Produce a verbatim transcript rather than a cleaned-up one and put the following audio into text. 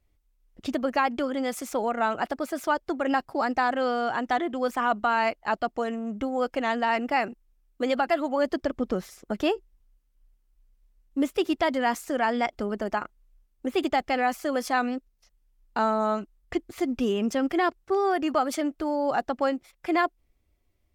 kita bergaduh dengan seseorang ataupun sesuatu berlaku antara antara dua sahabat ataupun dua kenalan kan, menyebabkan hubungan tu terputus, okey? Mesti kita ada rasa ralat tu, betul tak? Mesti kita akan rasa macam uh, sedih, macam kenapa dia buat macam tu, ataupun kenapa